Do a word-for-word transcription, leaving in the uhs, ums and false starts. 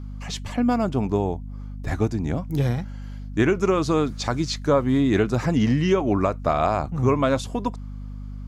팔십팔만 원 정도 되거든요. 예. 예를 들어서 자기 집값이 예를 들어 한 일, 이억 올랐다. 그걸 만약 소득